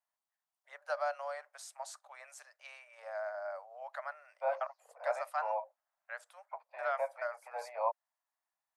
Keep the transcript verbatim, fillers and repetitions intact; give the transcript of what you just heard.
بيبدأ بقى ان هو يلبس ماسك وينزل ايه آه، وهو كمان يعرف كذا فن. عرفته؟ طلع في